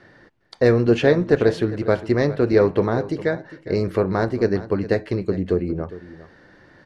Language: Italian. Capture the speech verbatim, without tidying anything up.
È un docente presso il Dipartimento di Automatica e Informatica del Politecnico di Torino.